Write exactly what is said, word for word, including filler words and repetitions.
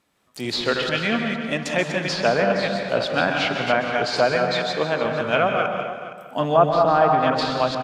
the search menu and type in settings, S match, to come back to the settings. Just go ahead and open that up. On the left side, you want to select